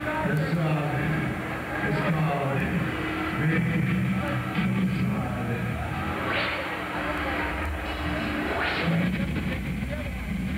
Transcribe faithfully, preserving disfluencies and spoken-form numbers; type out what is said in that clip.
This song is called Big Smile.